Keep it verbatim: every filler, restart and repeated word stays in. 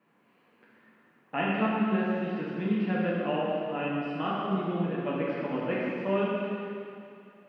Einklappen lässt sich das Mini-Tablet auf einem Smartphone-Niveau mit etwa sechs Komma sechs Zoll